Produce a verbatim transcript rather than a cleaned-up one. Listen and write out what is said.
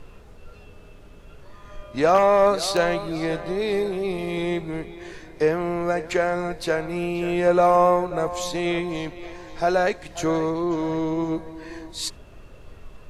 يا سيدي إن وكلتني إلى نفسي هلكت